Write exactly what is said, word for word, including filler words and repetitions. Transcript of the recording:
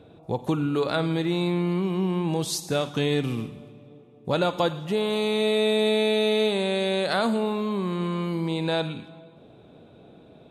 وكل أمر مستقر ولقد جاءهم من ال